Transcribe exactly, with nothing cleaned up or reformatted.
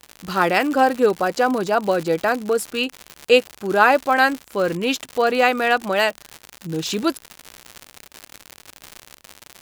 भाड्यान घर घेवपाच्या म्हज्या बजेटांत बसपी एक पुरायपणान फर्निश्ड पर्याय मेळप म्हळ्यार नशीबच.